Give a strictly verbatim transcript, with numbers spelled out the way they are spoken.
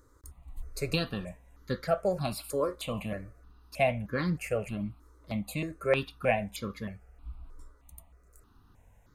Together, the couple has four children, ten grandchildren, and two great-grandchildren.